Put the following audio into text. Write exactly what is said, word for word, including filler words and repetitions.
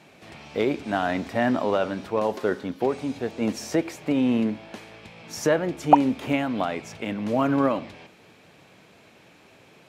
eight, nine, ten, eleven, twelve, thirteen, fourteen, fifteen, sixteen, seventeen can lights in one room.